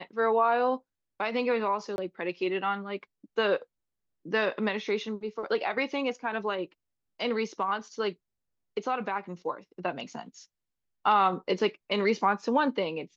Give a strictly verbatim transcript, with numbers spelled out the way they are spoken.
for a while. But I think it was also like predicated on like the the administration before. Like everything is kind of like in response to like it's a lot of back and forth, if that makes sense. Um, it's like in response to one thing, it's